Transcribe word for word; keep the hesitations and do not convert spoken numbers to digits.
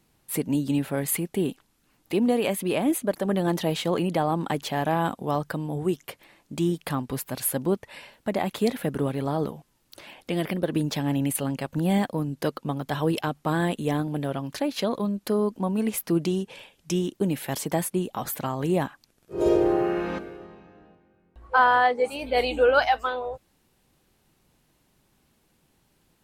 Sydney University. Tim dari S B S bertemu dengan Trishul ini dalam acara Welcome Week di kampus tersebut pada akhir Februari lalu. Dengarkan perbincangan ini selengkapnya untuk mengetahui apa yang mendorong Trishul untuk memilih studi di universitas di Australia. Uh, jadi dari dulu emang